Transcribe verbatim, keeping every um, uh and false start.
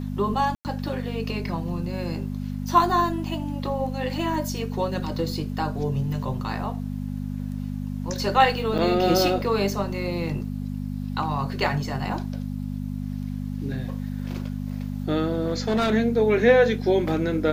로만 카톨릭의 경우는 선한 행동을 해야지 구원을 받을 수 있다고 믿는 건가요? 어, 제가 알기로는 어... 개신교에서는 어, 그게 아니잖아요? 네. 어, 선한 행동을 해야지 구원받는다.